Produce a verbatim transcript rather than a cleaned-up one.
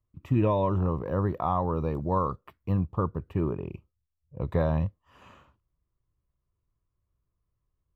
two dollars of every hour they work in perpetuity. Okay?